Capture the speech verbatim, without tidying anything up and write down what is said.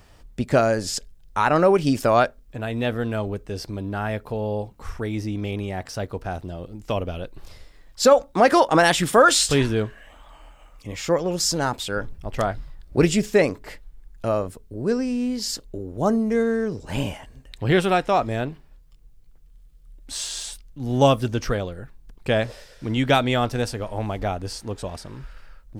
because I don't know what he thought. And I never know what this maniacal, crazy, maniac psychopath know, thought about it. So, Michael, I'm going to ask you first. Please do. In a short little synopsis. I'll try. What did you think of Willy's Wonderland? Well, here's what I thought, man. S- loved the trailer. Okay? When you got me onto this, I go, oh my God, this looks awesome.